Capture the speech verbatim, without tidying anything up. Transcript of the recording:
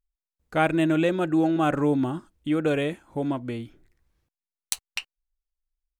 Kar neno lee maduong' mar Roma yudore Homa Bay.